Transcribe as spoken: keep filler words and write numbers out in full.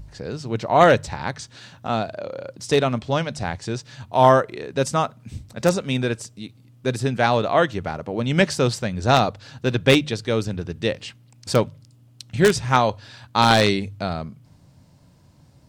taxes, which are a tax, uh, state unemployment taxes are. That's not. It doesn't mean that it's that it's invalid to argue about it. But when you mix those things up, the debate just goes into the ditch. So here's how I um,